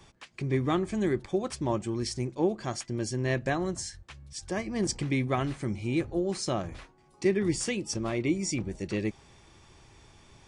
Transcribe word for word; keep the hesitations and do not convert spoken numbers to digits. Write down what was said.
can be run from the reports module listing all customers and their balance. Statements can be run from here also. Debtor receipts are made easy with the debtor